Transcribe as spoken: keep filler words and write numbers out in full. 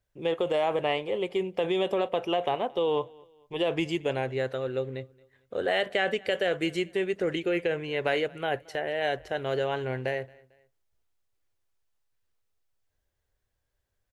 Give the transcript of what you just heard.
मेरे को दया बनाएंगे, लेकिन तभी मैं थोड़ा पतला था ना, तो मुझे अभिजीत बना दिया था उन लोग ने। बोला यार क्या दिक्कत है, अभिजीत में भी थोड़ी कोई कमी है भाई, अपना अच्छा है, अच्छा नौजवान लौंडा है।